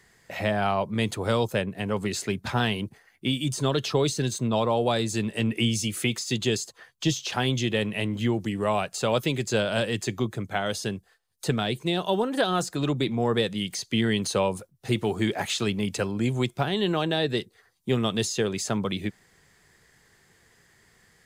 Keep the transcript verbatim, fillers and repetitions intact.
how mental health and, and obviously pain, it's not a choice, and it's not always an, an easy fix to just just change it and, and you'll be right. So I think it's a, a it's a good comparison to make. Now, I wanted to ask a little bit more about the experience of people who actually need to live with pain, and I know that you're not necessarily somebody who